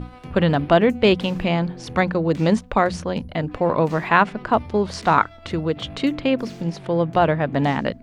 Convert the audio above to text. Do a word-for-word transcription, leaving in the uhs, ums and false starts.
Put in a buttered baking pan, sprinkle with minced parsley, and pour over half a cupful of stock to which two tablespoons full of butter have been added.